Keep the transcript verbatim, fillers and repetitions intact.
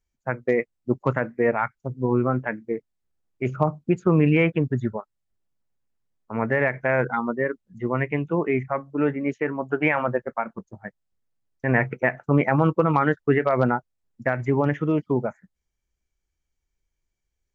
থাকবে, দুঃখ থাকবে, রাগ থাকবে, অভিমান থাকবে। এই সব কিছু মিলিয়েই কিন্তু জীবন। আমাদের একটা আমাদের জীবনে কিন্তু এই সবগুলো জিনিসের মধ্য দিয়ে আমাদেরকে পার করতে হয়। তাই না? এক- এক- তুমি এমন কোনো মানুষ খুঁজে পাবে না যার জীবনে শুধু সুখ আছে।